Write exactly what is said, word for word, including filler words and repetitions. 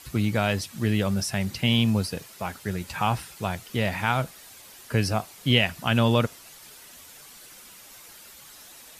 Were you guys really on the same team? Was it like really tough? Like, yeah, how? Because, uh, yeah, I know a lot of